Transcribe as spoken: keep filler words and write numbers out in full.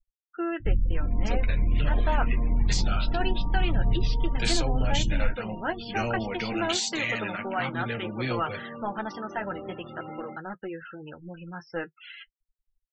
ですよね。また、一人一人の意識だけの問題ということに歪償化してしまうということも怖いなということは、まあ、お話の最後に出てきたところかなというふうに思います。